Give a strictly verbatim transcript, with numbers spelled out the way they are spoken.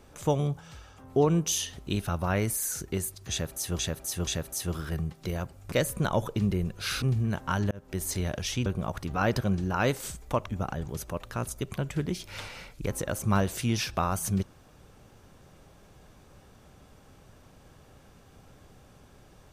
Und Eva Weiß ist Geschäftsführer, Geschäftsführerin der Gästen, auch in den Stunden alle bisher erschienen, auch die weiteren Live-Pod, überall wo es Podcasts gibt natürlich. Jetzt erstmal viel Spaß mit